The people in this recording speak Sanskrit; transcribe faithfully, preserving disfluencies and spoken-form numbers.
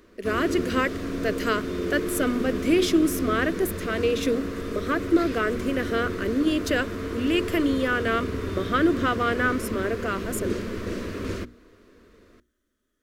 राजघाट् तथा तत्सम्बद्धेषु स्मारकस्थानेषु महात्मागान्धिनः अन्ये च उल्लेखनीयानां महानुभावानां स्मारकाः सन्ति।